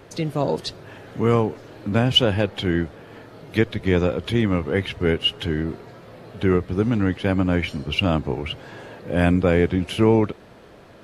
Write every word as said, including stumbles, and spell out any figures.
involved? Well, NASA had to get together a team of experts to do a preliminary examination of the samples, and they had installed